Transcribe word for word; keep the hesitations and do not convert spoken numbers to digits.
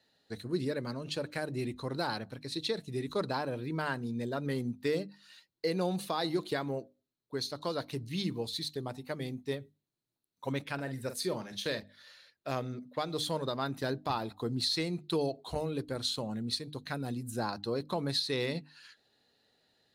che vuoi dire, ma non cercare di ricordare, perché se cerchi di ricordare rimani nella mente e non fai, io chiamo questa cosa che vivo sistematicamente come canalizzazione, cioè um, quando sono davanti al palco e mi sento con le persone, mi sento canalizzato, è come se